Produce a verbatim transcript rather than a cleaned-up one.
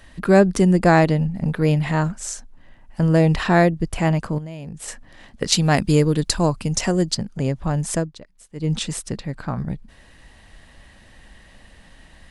grubbed in the garden and greenhouse, and learned hard botanical names that she might be able to talk intelligently upon subjects that interested her comrade.